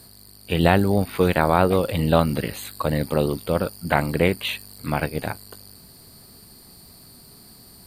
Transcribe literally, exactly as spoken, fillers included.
El álbum fue grabado en Londres con el productor Dangretch Margerath.